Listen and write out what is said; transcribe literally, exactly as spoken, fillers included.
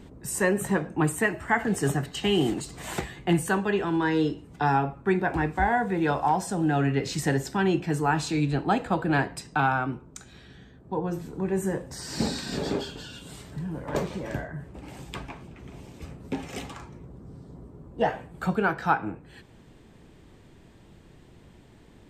scents have, my scent preferences have changed. And somebody on my uh, Bring Back My Bar video also noted it. She said, it's funny because last year you didn't like coconut, um, what was, what is it? I have it right here. Yeah, coconut cotton.